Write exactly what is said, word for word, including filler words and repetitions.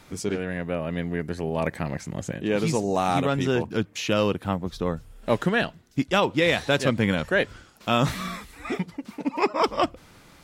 The city ring a bell. I mean, we, there's a lot of comics in Los Angeles. Yeah, there's He's, a lot of people. He runs a, a show at a comic book store. Oh, Kumail. He, oh, yeah, yeah. That's yeah. what I'm thinking of. Great. Uh,